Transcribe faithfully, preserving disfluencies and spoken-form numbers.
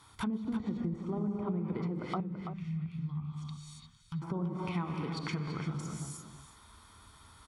Punishment has been slow in coming, but it has over last. I saw his coward lips tremble at us.